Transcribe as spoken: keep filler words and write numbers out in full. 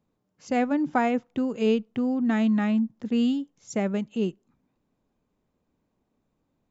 seven five two eight two nine nine three seven eight